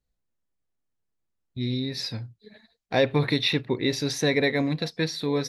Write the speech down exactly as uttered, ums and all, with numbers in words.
Isso. Aí porque, tipo, isso segrega muitas pessoas